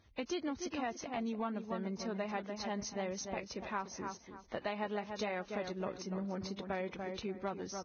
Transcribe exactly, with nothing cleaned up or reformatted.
It did not occur to any one of them until they had returned to their respective houses that they had left J. Elfreda locked in the haunted abode of the two brothers.